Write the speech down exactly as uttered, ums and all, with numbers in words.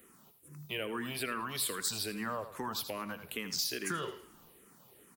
you know, we're using our resources, and you're a correspondent in Kansas City. True.